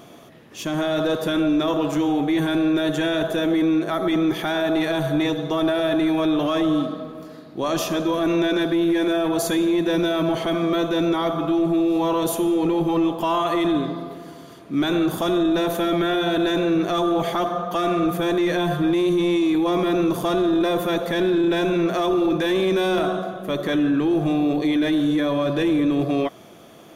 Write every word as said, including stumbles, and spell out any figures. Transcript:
شهادة نرجو بها النجاة من حال أهل الضلال والغي. وأشهد أن نبينا وسيدنا محمدًا عبده ورسوله القائل: من خلف مالا أو حقا فلأهله، ومن خلف كلا أو دينا فكله إلي ودينه